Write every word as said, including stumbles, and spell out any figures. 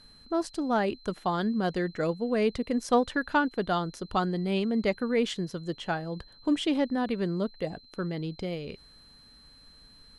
Most delight, the fond mother drove away to consult her confidants upon the name and decorations of the child, whom she had not even looked at for many days.